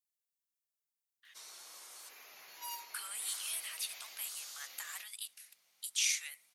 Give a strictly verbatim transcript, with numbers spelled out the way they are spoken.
可以，因为它其实东北也蛮大，它就是一一圈，